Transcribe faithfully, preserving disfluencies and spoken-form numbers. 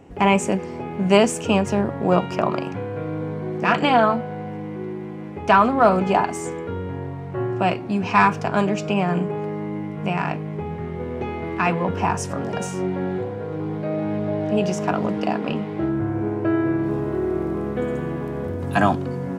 And I said, this cancer will kill me. Not now. Down the road, yes. But you have to understand that I will pass from this. He just kind of looked at me. I don't